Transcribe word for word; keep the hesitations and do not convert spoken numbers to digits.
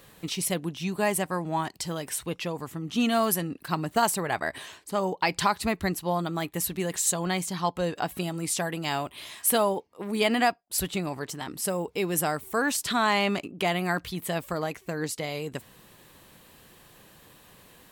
And she said, would you guys ever want to like switch over from Geno's and come with us or whatever? So I talked to my principal and I'm like, this would be like so nice to help a, a family starting out. So we ended up switching over to them. So it was our first time getting our pizza for like Thursday. The